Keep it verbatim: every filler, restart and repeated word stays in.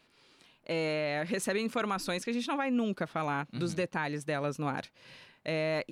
é, recebem informações que a gente não vai nunca falar uhum. dos detalhes delas no ar. É,